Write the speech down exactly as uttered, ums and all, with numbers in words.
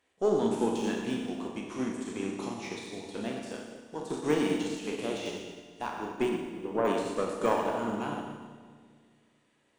All unfortunate people could be proved to be unconscious automata. What a brilliant justification that would be for the ways of both God and man.